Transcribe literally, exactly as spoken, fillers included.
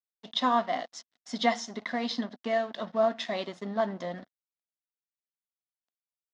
Charvet suggested the creation of a Guild of World Traders in London.